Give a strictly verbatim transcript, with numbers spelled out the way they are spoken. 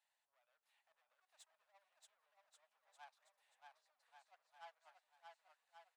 weather. And look at this one developing over the last last last last last